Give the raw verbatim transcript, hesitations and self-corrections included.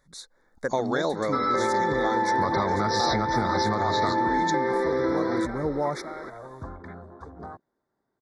that a railroad was too much. Well washed.